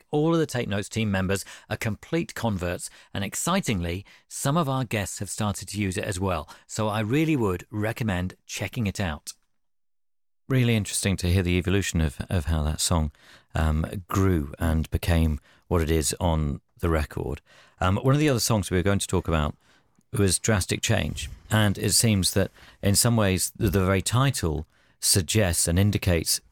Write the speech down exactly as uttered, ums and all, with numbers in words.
all of the Take Notes team members are complete converts, and excitingly, some of our guests have started to use it as well. So I really would recommend checking it out. Really interesting to hear the evolution of, of how that song um, grew and became what it is on the record. Um, one of the other songs we were going to talk about was Drastic Change, and it seems that in some ways the, the very title suggests and indicates